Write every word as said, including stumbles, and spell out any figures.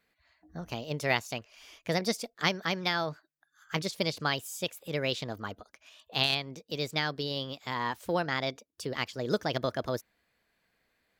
Okay, interesting. Because I'm just I'm I'm now I've just finished my sixth iteration of my book, and it is now being uh, formatted to actually look like a book opposed